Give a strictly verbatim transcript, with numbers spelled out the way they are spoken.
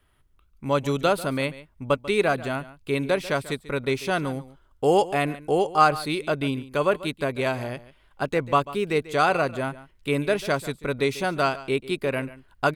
ਮੌਜੂਦਾ ਸਮੇਂ ਬੱਤੀ ਰਾਜਾਂ ਕੇਂਦਰ ਸ਼ਾਸਿਤ ਪ੍ਰਦੇਸ਼ਾਂ ਨੂੰ ਓ ਐੱਨ ਓ ਆਰ ਸੀ ਅਧੀਨ ਕਵਰ ਕੀਤਾ ਗਿਆ ਹੈ ਅਤੇ ਬਾਕੀ ਦੇ ਚਾਰ ਰਾਜਾਂ ਕੇਂਦਰ ਸ਼ਾਸਿਤ ਪ੍ਰਦੇਸ਼ਾਂ ਦਾ ਏਕੀਕਰਣ